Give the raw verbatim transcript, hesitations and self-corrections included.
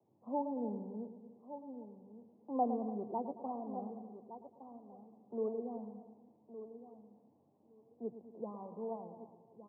พรุ่งนี้พรุ่งนี้มันยังหยุดราชการนะมันหยุดราชการนะรู้หรือยังรู้หรือยังหยุดยาวด้วย